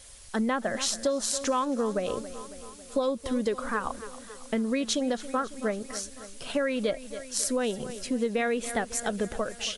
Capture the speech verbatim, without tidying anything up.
Another, still stronger wave flowed through the crowd, and reaching the front ranks, carried it, swaying, to the very steps of the porch.